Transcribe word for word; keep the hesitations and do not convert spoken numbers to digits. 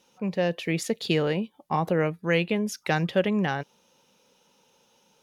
to Teresa Keeley, author of Reagan's Gun-Toting Nun.